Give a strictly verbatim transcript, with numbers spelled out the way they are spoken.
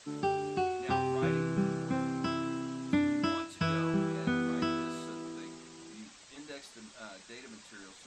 Now, writing, you want to go and write this so that you index the uh, data material so